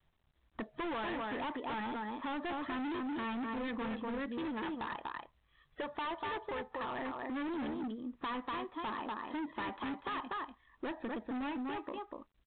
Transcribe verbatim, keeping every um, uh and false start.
The four, the exponent, tells us how many times we are going to be repeating our five. So five to the fourth power really means five times five times five times five. Let's look at some more examples.